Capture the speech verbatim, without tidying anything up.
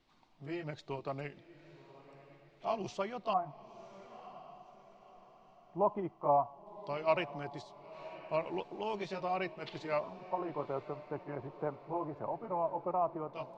Viimeksi tuota niin, alussa jotain logiikkaa tai aritmeettista, loogisia tai aritmeettisia palikoita, jotka tekee sitten loogisia operaatioita.